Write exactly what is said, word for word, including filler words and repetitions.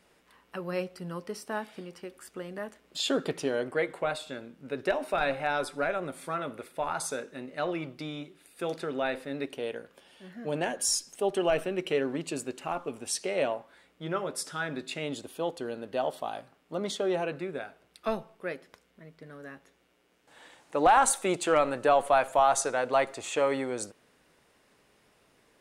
A way to notice that? Can you explain that? Sure, Katira. Great question. The Delphi has right on the front of the faucet an L E D filter life indicator. Mm-hmm. When that filter life indicator reaches the top of the scale, you know it's time to change the filter in the Delphi. Let me show you how to do that. Oh, great. I need to know that. The last feature on the Delphi faucet I'd like to show you is